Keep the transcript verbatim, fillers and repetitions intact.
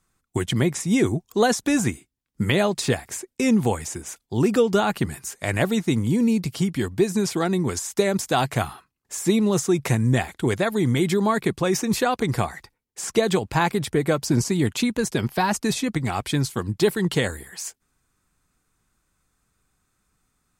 which makes you less busy. Mail checks, invoices, legal documents, and everything you need to keep your business running with Stamps dot com. Seamlessly connect with every major marketplace and shopping cart. Schedule package pickups and see your cheapest and fastest shipping options from different carriers.